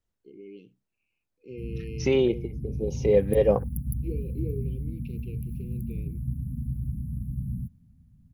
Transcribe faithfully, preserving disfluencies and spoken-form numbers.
e via via. Sì, E sì, sì, sì, sì, è vero. io, io ho un'amica che effettivamente